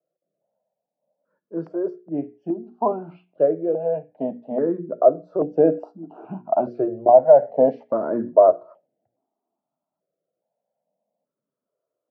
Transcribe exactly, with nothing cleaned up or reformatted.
Es ist nicht sinnvoll, strengere Kriterien anzusetzen als in Marrakesch vereinbart.